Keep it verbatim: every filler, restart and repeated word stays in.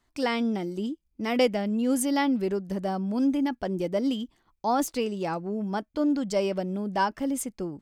ಆಕ್ಲೆಂಡ್‌ನಲ್ಲಿ ನಡೆದ ನ್ಯೂಜಿಲೆಂಡ್ ವಿರುದ್ಧದ ಮುಂದಿನ ಪಂದ್ಯದಲ್ಲಿ ಆಸ್ಟ್ರೇಲಿಯಾವು ಮತ್ತೊಂದು ಜಯವನ್ನು ದಾಖಲಿಸಿತು.